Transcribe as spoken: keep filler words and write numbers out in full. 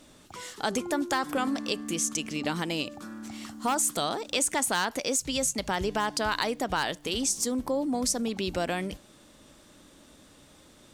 अधिकतम तापक्रम एकतीस डिग्री रहने। हस्त यसका साथ एसपीएस नेपालीबाट आइतबार तेइस जुनको मौसमी विवरण